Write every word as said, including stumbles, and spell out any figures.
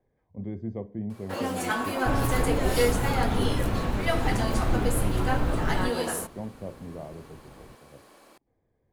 Und das ist auch für ihn so. Ganz klar,